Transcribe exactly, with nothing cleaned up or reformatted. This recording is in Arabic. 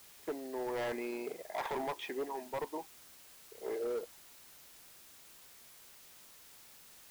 انه يعني اخر ماتش بينهم برضو